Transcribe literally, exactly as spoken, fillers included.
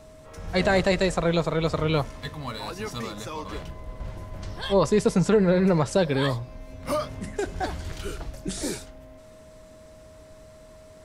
Ahí está, ahí está, ahí está, se arregló, se arregló, se arregló. Es como el ascensor del Left four Dead. Oh, sí, ese ascensor era una masacre, oh.